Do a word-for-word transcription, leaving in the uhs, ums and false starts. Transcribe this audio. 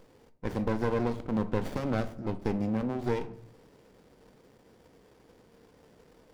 Pues en vez de verlos como personas, los terminamos de